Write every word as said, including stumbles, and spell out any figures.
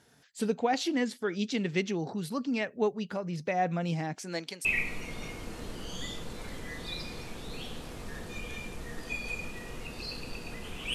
So the question is for each individual who's looking at what we call these bad money hacks and then can.